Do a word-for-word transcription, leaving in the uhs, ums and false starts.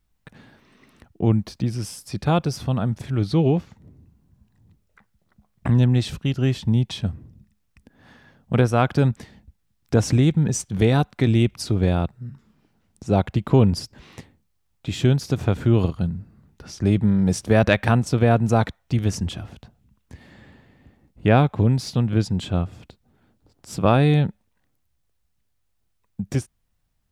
Und dieses Zitat ist von einem Philosoph, nämlich Friedrich Nietzsche. Und er sagte, das Leben ist wert, gelebt zu werden, sagt die Kunst, die schönste Verführerin. Das Leben ist wert, erkannt zu werden, sagt die Wissenschaft. Ja, Kunst und Wissenschaft. Zwei dis-